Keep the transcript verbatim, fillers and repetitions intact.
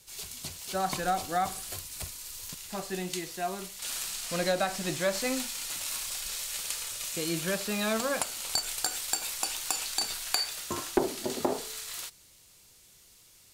Dice it up rough, toss it into your salad. Want to go back to the dressing? Get your dressing over it.